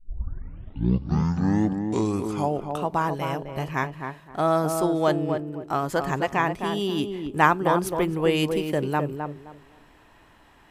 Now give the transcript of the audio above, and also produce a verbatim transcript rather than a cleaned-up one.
เออเข้าเข้าบ้านแล้วนะคะเอ่อส่วนเอ่อสถานการณ์ที่น้ำล้นสปริงเวย์ที่เขื่อนลำ